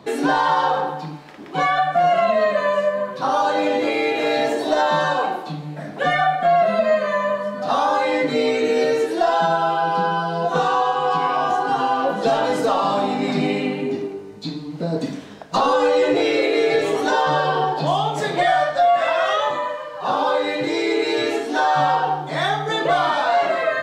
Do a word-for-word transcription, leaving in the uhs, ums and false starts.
Love. All you need is love. All you need is love. Love is all you need. All you need is love. All together now. All you need is love. Everybody.